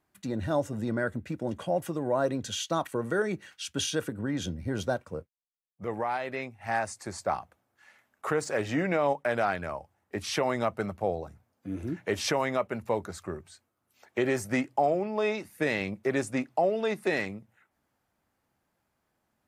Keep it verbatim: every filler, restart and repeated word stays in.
safety and health of the American people and called for the rioting to stop for a very specific reason. Here's that clip. The rioting has to stop. Chris, as you know and I know, it's showing up in the polling. Mm-hmm. It's showing up in focus groups. It is the only thing, it is the only thing